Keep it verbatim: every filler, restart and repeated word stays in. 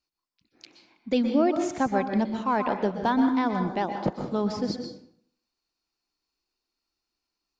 They were discovered in a part of the Van Allen belt closest